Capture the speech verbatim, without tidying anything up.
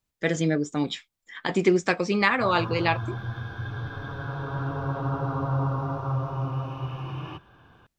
pero sí me gusta mucho. ¿A ti te gusta cocinar o algo del arte?